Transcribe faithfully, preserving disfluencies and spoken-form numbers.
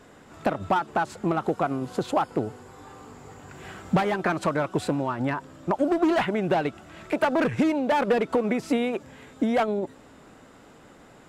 terbatas melakukan sesuatu. Bayangkan saudaraku semuanya, na'udzubillah min dzalik, kita berhindar dari kondisi yang